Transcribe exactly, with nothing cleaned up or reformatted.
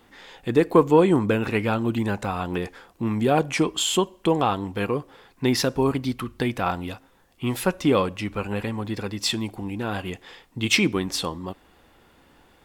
Ed ecco a voi un bel regalo di Natale, un viaggio sotto l'albero nei sapori di tutta Italia. Infatti oggi parleremo di tradizioni culinarie, di cibo insomma.